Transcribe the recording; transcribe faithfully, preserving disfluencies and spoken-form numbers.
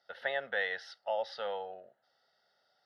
the fan base also